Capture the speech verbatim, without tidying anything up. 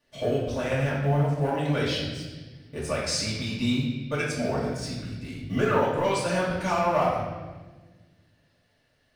Whole plant hemp oil formulations. It's like C B D, but it's more than C B D. Mineral grows the hemp in Colorado.